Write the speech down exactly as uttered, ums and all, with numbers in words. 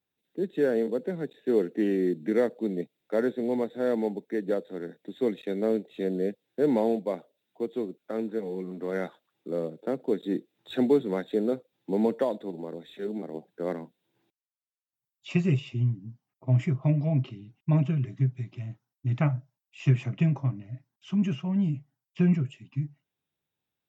Teachia in what has the Diracuni, Carisingoma Sayama Boke Jatore, to Sol Shannon Chene, and Maumba, Koto Tanzan Oldoya, La Takoji, Chambos Machina, Momotato Maro, Shilmaro, Doro. Chizishin, Kongshi Hong Kong Ki, Manzo Legu Pekin, Nitan, Ship Shabdin Kone, Sumju Sony, Zunju Chigu.